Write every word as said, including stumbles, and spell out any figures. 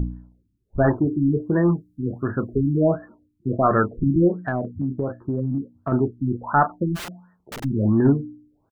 Thank you for listening. This was a paintbrush without our Twitter at paintbrush underscore caption to be a new